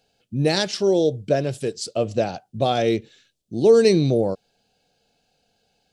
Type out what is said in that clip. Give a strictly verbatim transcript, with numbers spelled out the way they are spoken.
natural benefits of that by learning more.